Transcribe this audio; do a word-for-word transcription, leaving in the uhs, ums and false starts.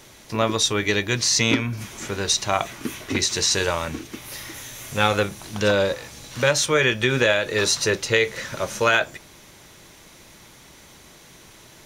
level so we get a good seam for this top piece to sit on. Now the, the best way to do that is to take a flat